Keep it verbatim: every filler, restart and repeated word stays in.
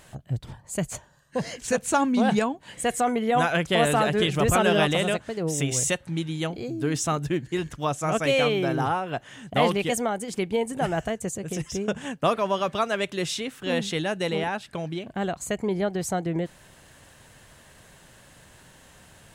Euh, sept cents. sept cents millions. Ouais. sept cents millions. Non, okay, trois cent deux, OK, je vais prendre le relais. Là. C'est sept millions deux cent deux mille trois cent cinquante dollars. Okay. Donc, hey, je l'ai quasiment dit. Je l'ai bien dit dans ma tête, c'est ça qui était. Donc, on va reprendre avec le chiffre. Mm. Sheila, D L H, combien? Alors, sept millions deux cent deux mille.